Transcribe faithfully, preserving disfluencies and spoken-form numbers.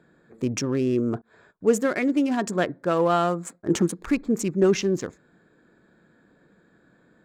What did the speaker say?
the dream. Was there anything you had to let go of in terms of preconceived notions or